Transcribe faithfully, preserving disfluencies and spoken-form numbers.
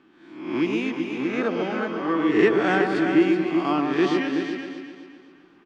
We need, we need a moment where we hit back to being omniscient.